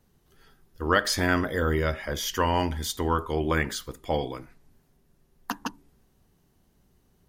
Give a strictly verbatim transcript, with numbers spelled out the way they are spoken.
The Wrexham area has strong historical links with Poland.